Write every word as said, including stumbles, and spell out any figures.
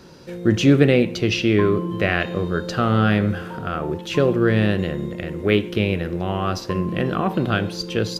rejuvenate tissue that over time uh, with children and, and weight gain and loss and, and oftentimes just